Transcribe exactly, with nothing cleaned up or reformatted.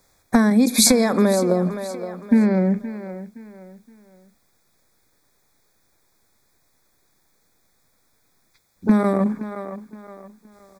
Ha, hiçbir şey yapmayalım. Hmm. Ha.